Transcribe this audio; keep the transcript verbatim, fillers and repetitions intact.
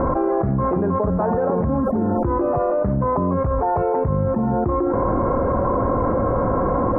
en el portal de los dulces.